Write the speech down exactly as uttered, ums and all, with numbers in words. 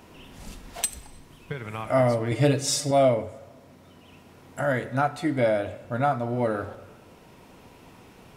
Bit of an awkward swing. Oh, we hit it slow. All right, not too bad. We're not in the water.